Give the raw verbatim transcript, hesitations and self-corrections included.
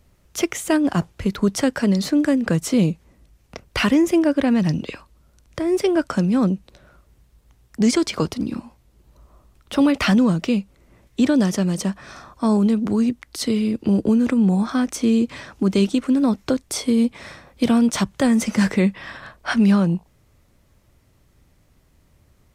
책상 앞에 도착하는 순간까지 다른 생각을 하면 안 돼요. 딴 생각하면 늦어지거든요. 정말 단호하게 일어나자마자 아, 오늘 뭐 입지, 뭐 오늘은 뭐 하지, 뭐 내 기분은 어떻지, 이런 잡다한 생각을 하면